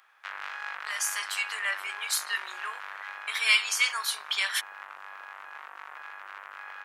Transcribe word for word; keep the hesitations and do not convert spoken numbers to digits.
La statue de la Vénus de Milo est réalisée dans une pierre